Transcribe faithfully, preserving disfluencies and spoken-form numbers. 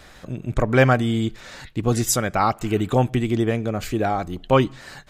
un problema di, di posizione tattica, di compiti che gli vengono affidati. Poi